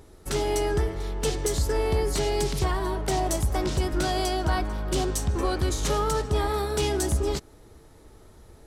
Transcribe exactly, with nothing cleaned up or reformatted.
І пішли з життя, перестань підливать їм воду щодня.